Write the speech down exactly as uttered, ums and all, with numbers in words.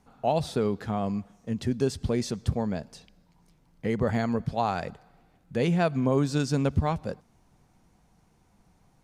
also come into this place of torment?" Abraham replied, "They have Moses and the prophet."